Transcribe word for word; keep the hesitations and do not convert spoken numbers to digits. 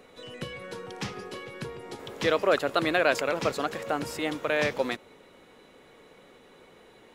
Quiero aprovechar también de agradecer a las personas que están siempre comentando.